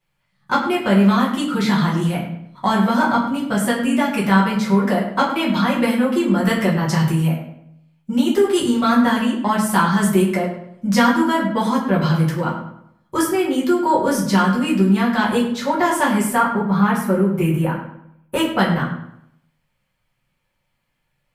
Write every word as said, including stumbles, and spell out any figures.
अपने परिवार की खुशहाली है और वह अपनी पसंदीदा किताबें छोड़कर अपने भाई बहनों की मदद करना चाहती है। नीतू की ईमानदारी और साहस देखकर जादूगर बहुत प्रभावित हुआ। उसने नीतू को उस जादुई दुनिया का एक छोटा सा हिस्सा उपहार स्वरूप दे दिया, एक पन्ना।